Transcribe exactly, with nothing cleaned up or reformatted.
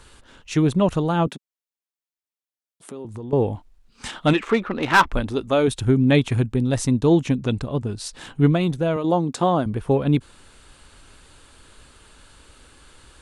She was not allowed to fulfill the law, and it frequently happened that those to whom nature had been less indulgent than to others remained there a long time before any